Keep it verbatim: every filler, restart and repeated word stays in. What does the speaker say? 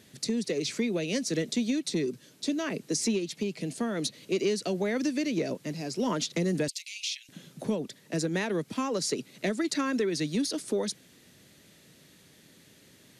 Tuesday's freeway incident to YouTube. Tonight, the C H P confirms it is aware of the video and has launched an investigation. Quote, as a matter of policy, every time there is a use of force